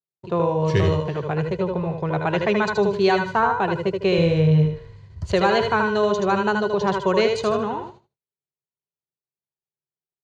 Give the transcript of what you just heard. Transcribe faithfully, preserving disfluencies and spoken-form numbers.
todo, sí. todo, pero parece que como con la pareja hay más confianza, parece que se va dejando, se van dando cosas por hecho, ¿no?